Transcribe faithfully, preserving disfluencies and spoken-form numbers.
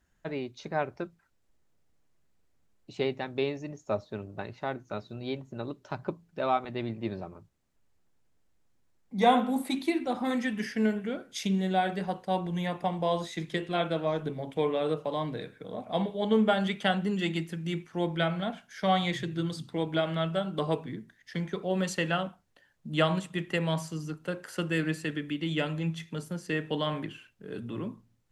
Kareyi çıkartıp şeyden benzin istasyonundan, şarj istasyonunun yenisini alıp takıp devam edebildiğim zaman. Yani bu fikir daha önce düşünüldü. Çinlilerde hatta bunu yapan bazı şirketler de vardı. Motorlarda falan da yapıyorlar. Ama onun bence kendince getirdiği problemler şu an yaşadığımız problemlerden daha büyük. Çünkü o mesela yanlış bir temassızlıkta kısa devre sebebiyle yangın çıkmasına sebep olan bir e, durum.